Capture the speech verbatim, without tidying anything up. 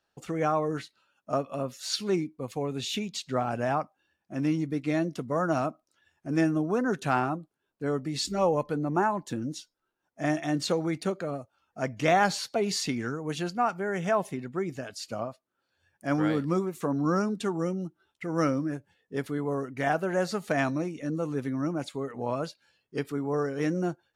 three hours of, of sleep before the sheets dried out, and then you begin to burn up. And then in the wintertime, there would be snow up in the mountains. And, and so we took a, a gas space heater, which is not very healthy to breathe that stuff. And we right. would move it from room to room to room. If, if we were gathered as a family in the living room, that's where it was. If we were in the